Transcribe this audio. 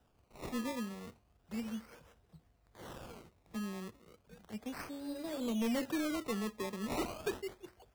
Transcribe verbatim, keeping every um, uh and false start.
すごいもうあの私は今ももクロだと思ってやるの